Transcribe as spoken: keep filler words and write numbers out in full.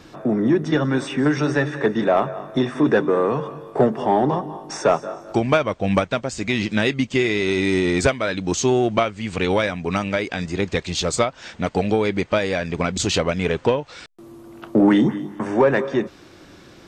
Ou mieux dire Monsieur Joseph Kabila, il faut d'abord comprendre ça. Combat va combattant parce que naebi ke Zambala Liboso ba vivre wa ya mbonangai en direct à Kinshasa na Congo ebe pa ya ndeko na biso Chabani Record. Oui, voilà qui est